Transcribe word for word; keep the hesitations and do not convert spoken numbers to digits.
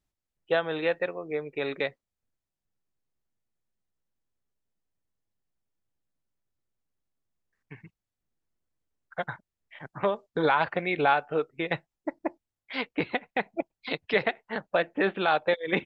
क्या मिल गया तेरे को गेम खेल के? वो लाख नहीं लात होती है। क्या? क्या? पच्चीस लाते मिली?